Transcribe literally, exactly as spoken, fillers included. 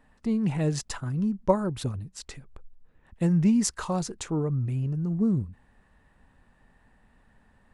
sting has tiny barbs on its tip, and these cause it to remain in the wound.